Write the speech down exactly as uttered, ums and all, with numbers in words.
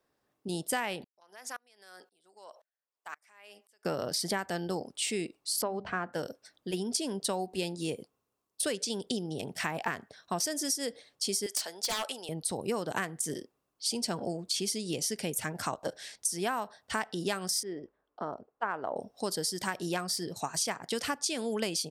你在网站上面呢，你如果打开这个实价登录去搜它的邻近周边业最近一年开案，好，甚至是其实成交一年左右的案子，新成屋其实也是可以参考的，只要它一样是呃大楼，或者是它一样是华夏，就它建物类型